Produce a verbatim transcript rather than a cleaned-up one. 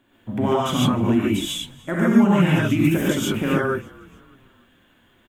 blocks on police. Everyone has defects of character.